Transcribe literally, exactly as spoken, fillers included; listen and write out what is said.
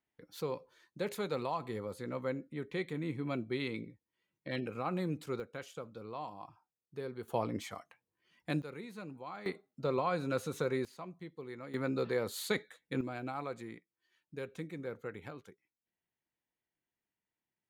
So that's why the law gave us, you know, when you take any human being and run him through the test of the law, they'll be falling short. And the reason why the law is necessary is some people, you know, even though they are sick, in my analogy, they're thinking they're pretty healthy.